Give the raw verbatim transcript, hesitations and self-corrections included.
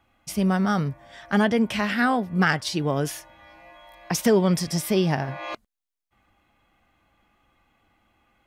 see my mum, and I didn't care how mad she was. I still wanted to see her.